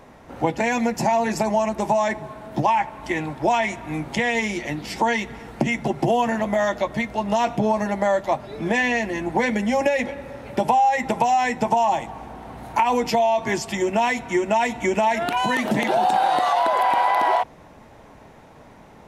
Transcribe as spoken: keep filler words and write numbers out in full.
What they have mentalities, they want to divide black and white and gay and straight, people born in America, people not born in America, men and women, you name it. Divide, divide, divide. Our job is to unite, unite, unite, bring people together.